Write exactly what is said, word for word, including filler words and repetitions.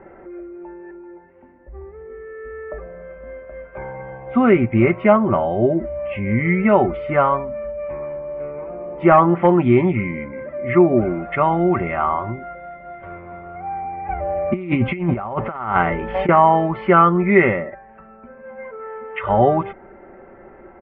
醉别江楼菊又香，江风引雨入周梁。忆君遥在潇湘月，愁